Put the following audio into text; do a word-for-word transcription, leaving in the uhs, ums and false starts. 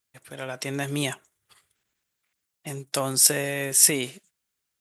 pero la tienda es mía. Entonces, sí.